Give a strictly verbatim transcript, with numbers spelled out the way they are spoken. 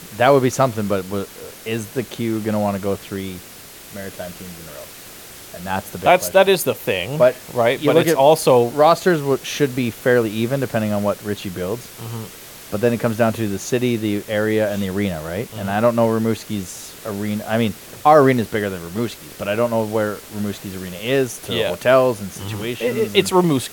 that would be something. But is the Q going to want to go three Maritime teams in a row? And that's the big that's question. That is the thing, but right. But it's also rosters w- should be fairly even depending on what Richie builds. Mm-hmm. But then it comes down to the city, the area, and the arena, right? Mm-hmm. And I don't know Rimouski's arena. I mean, our arena is bigger than Rimouski's, but I don't know where Rimouski's arena is to yeah. hotels and situations. Mm-hmm. It, it's Rimouski.